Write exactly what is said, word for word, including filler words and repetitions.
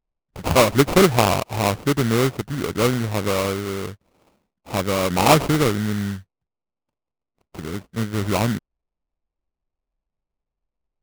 Jeg tror ikke selv har, har støttet noget, fordi at jeg egentlig har været, øh, har været meget sikker i min, jeg ved ikke, jeg vil sige,